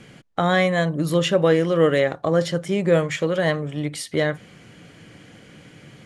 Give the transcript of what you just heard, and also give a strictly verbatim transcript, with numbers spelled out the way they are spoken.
Aynen Zoş'a bayılır oraya. Alaçatı'yı görmüş olur hem lüks bir yer.